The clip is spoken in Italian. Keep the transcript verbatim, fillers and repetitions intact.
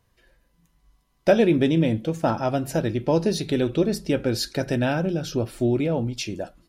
Tale rinvenimento fa avanzare l'ipotesi che l'autore stia per scatenare la sua furia omicida.